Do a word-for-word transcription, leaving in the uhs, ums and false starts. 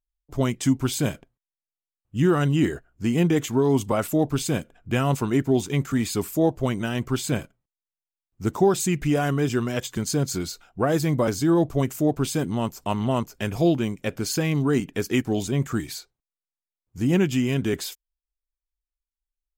zero point two percent. Year on year, the index rose by four percent, down from April's increase of four point nine percent. The core C P I measure matched consensus, rising by zero point four percent month on month and holding at the same rate as April's increase. The energy index